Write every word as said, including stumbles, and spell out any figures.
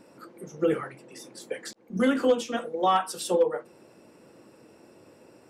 It was really hard to get these things fixed. Really cool instrument, lots of solo rep.